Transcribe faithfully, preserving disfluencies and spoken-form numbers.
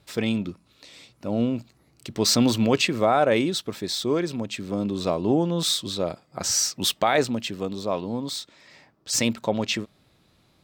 sofrendo. Então, que possamos motivar aí os professores, motivando os alunos, os, as, os pais motivando os alunos, sempre com a motivação